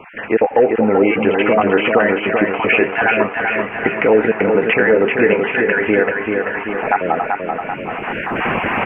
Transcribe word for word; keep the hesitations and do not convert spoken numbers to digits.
It'll ultimately just draw on your strength if you push it down. It goes into the material that's getting thicker here.